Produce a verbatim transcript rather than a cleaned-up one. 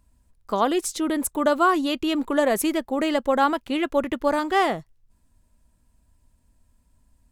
College students கூடவா ATM குள்ள ரசீத கூடைல போடாம கீழ போட்டுட்டு போறாங்க?